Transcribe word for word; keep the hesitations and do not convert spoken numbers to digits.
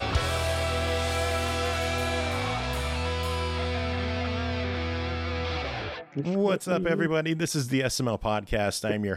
What's up, everybody? This is the S M L Podcast. I'm your